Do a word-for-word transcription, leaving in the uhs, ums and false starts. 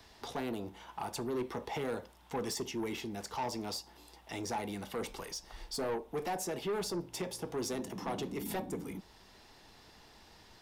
planning uh, to really prepare for the situation that's causing us anxiety in the first place. So with that said, here are some tips to present a project effectively.